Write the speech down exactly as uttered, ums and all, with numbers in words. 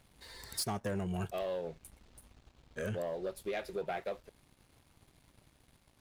It's not there no more. Oh. Yeah. Well, let's. We have to go back up.